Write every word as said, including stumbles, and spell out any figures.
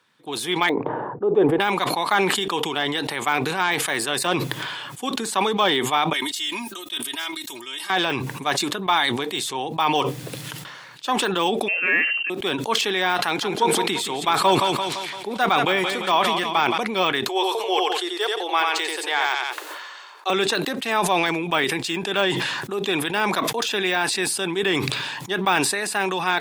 của Duy Mạnh, đội tuyển Việt Nam gặp khó khăn khi cầu thủ này nhận thẻ vàng thứ hai phải rời sân. Phút thứ sáu mươi bảy và bảy mươi chín, đội tuyển Việt Nam bị thủng lưới hai lần và chịu thất bại với tỷ số ba một. Trong trận đấu cùng đội tuyển Australia thắng Trung Quốc với tỷ số ba không. Cũng tại bảng B, trước đó thì Nhật Bản bất ngờ để thua không một khi tiếp Oman trên sân nhà. Ở lượt trận tiếp theo vào ngày bảy tháng chín tới đây, đội tuyển Việt Nam gặp Australia trên sân Mỹ Đình. Nhật Bản sẽ sang Doha